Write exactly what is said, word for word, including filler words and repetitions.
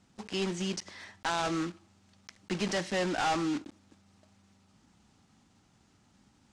gehen sieht, ähm, beginnt der Film ähm,